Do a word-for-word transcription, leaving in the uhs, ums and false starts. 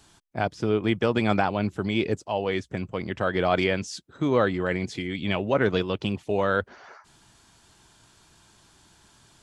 Absolutely. Building on that one, for me, it's always pinpoint your target audience. Who are you writing to? You know, what are they looking for?